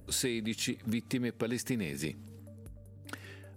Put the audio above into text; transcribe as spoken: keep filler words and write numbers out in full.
sedici vittime palestinesi.